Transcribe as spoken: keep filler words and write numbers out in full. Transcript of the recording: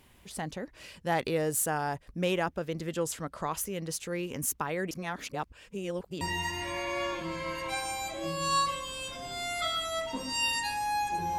center that is uh, made up of individuals from across the industry, inspired.